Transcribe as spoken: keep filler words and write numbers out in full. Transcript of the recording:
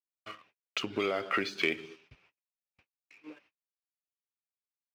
Tubular Christi.